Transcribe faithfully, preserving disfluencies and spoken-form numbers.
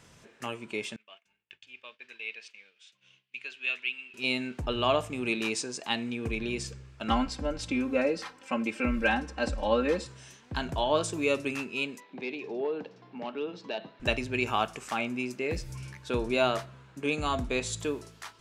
notification button to keep up with the latest news, because we are bringing in a lot of new releases and new release announcements to you guys from different brands as always. And also we are bringing in very old models that that is very hard to find these days, so we are doing our best to